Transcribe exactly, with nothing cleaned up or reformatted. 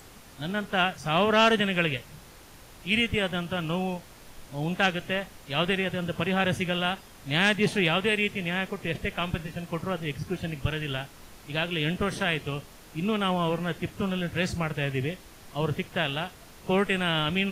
ನನ್ನಂಥ ಸಾವಿರಾರು ಜನಗಳಿಗೆ ಈ ರೀತಿಯಾದಂಥ ನೋವು ಉಂಟಾಗುತ್ತೆ. ಯಾವುದೇ ರೀತಿಯಾದಂಥ ಪರಿಹಾರ ಸಿಗಲ್ಲ. ನ್ಯಾಯಾಧೀಶರು ಯಾವುದೇ ರೀತಿ ನ್ಯಾಯ ಕೊಟ್ಟು ಎಷ್ಟೇ ಕಾಂಪನ್ಸೇಷನ್ ಕೊಟ್ಟರು ಅದು ಎಕ್ಸಿಕ್ಯೂಷನ್ಗೆ ಬರೋದಿಲ್ಲ. ಈಗಾಗಲೇ ಎಂಟು ವರ್ಷ ಆಯಿತು, ಇನ್ನೂ ನಾವು ಅವ್ರನ್ನ ತಿಪ್ಟೂನಲ್ಲಿ ಟ್ರೇಸ್ ಮಾಡ್ತಾ ಇದ್ದೀವಿ, ಅವ್ರು ಸಿಗ್ತಾ ಇಲ್ಲ. ಕೋರ್ಟಿನ ಅಮೀನ್